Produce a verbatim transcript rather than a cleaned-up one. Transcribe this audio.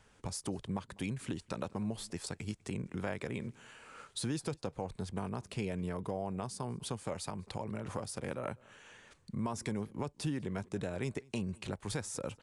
pass stort makt och inflytande att man måste försöka hitta in, vägar in. Så vi stöttar partners bland annat Kenya och Ghana som, som för samtal med religiösa ledare. Man ska nog vara tydlig med att det där är inte enkla processer.